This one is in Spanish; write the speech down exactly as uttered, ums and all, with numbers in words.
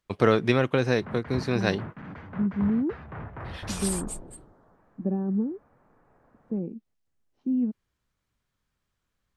Pero dime cuáles hay, cuáles canciones hay. A. Disney. B. Drama. C. Shiva.